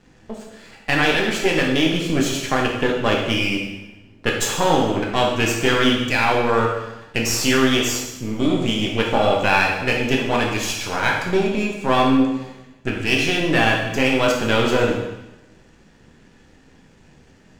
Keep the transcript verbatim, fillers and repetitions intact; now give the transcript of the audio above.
And I understand that maybe he was just trying to fit like the the tone of this very dour and serious movie with all of that, and that he didn't want to distract maybe from the vision that Daniel Espinosa